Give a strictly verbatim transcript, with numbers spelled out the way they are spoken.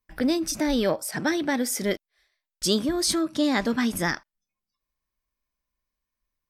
ひゃくねん時代をサバイバルする事業承継アドバイザー。